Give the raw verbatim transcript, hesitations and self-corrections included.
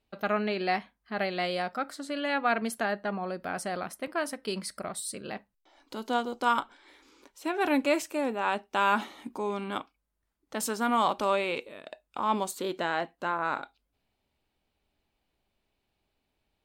Ronille, Harrylle ja kaksosille ja varmistaa, että Molly pääsee lasten kanssa King's Crossille. Tota, tota, sen verran keskeytää, että kun tässä sanoo toi Amos siitä, että